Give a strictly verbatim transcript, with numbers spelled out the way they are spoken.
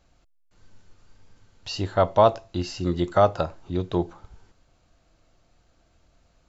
психопат из синдиката ютуб